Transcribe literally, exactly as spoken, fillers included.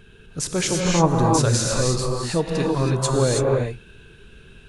A special providence, I suppose, helped it on its way.